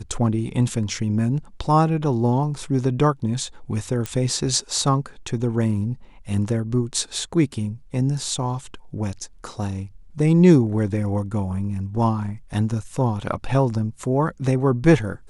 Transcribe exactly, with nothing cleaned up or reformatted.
The twenty infantrymen plodded along through the darkness with their faces sunk to the rain and their boots squeaking in the soft, wet clay. They knew where they were going and why, and the thought upheld them, for they were bitter